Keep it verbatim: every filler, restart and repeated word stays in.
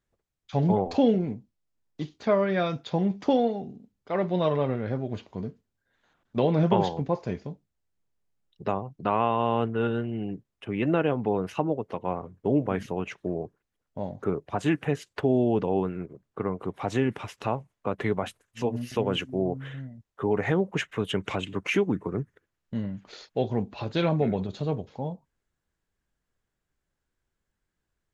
어. 정통, 이탈리안 정통 까르보나라를 해보고 싶거든? 너는 해보고 싶은 어. 파스타 있어? 나, 나는 저 옛날에 한번 사 먹었다가 너무 음, 맛있어가지고 어. 그 바질 페스토 넣은 그런 그 바질 파스타가 되게 맛있었어가지고 음, 그거를 해 먹고 싶어서 지금 바질도 키우고 있거든? 음. 어, 그럼 바질 한번 음. 먼저 찾아볼까?